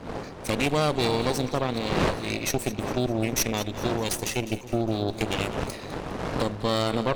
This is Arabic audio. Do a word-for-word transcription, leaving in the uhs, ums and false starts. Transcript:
فدي بقى ب- لازم طبعا يشوف الدكتور ويمشي مع دكتور ويستشير دكتور وكده يعني. طب انا